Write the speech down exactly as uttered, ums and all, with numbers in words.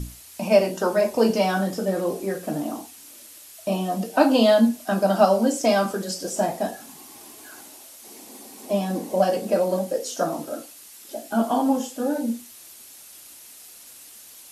headed directly down into their little ear canal. And again, I'm going to hold this down for just a second and let it get a little bit stronger. I'm almost through.